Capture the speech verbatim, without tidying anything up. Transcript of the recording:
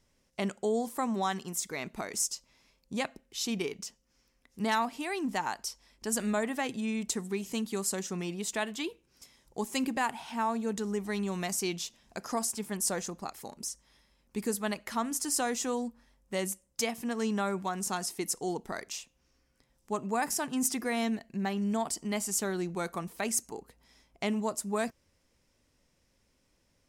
And all from one Instagram post. Yep, she did. Now, hearing that, does it motivate you to rethink your social media strategy? Or think about how you're delivering your message across different social platforms? Because when it comes to social, there's definitely no one-size-fits-all approach. What works on Instagram may not necessarily work on Facebook, and what's working